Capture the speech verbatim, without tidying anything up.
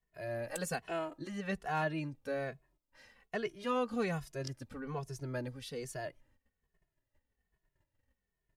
Eh, eller så här, ja. livet är inte... Eller jag har ju haft det lite problematiskt när människor säger så här.